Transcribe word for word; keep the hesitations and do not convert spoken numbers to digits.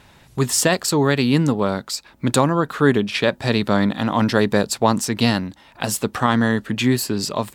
With sex already in the works, Madonna recruited Shep Pettibone and Andre Betts once again as the primary producers of